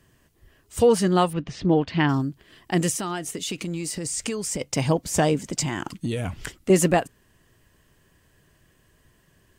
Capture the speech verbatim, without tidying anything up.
falls in love with the small town and decides that she can use her skill set to help save the town. Yeah. There's about